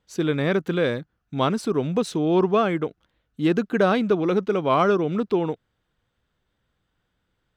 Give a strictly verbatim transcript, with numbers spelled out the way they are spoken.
சில நேரத்துல மனசு ரொம்ப சோர்வா ஆயிடும், எதுக்குடா இந்த உலகத்துல வாழறோம்னு தோணும்.